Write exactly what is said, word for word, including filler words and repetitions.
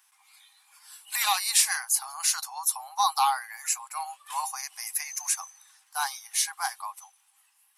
利奥一世曾试图从旺达尔人手中夺回北非诸省，但以失败告终。